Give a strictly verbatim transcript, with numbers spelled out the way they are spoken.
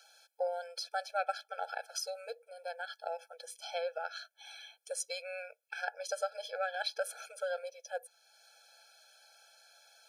Und manchmal wacht man auch einfach so mitten in der Nacht auf und ist hellwach. Deswegen hat mich das auch nicht überrascht, dass unsere Meditation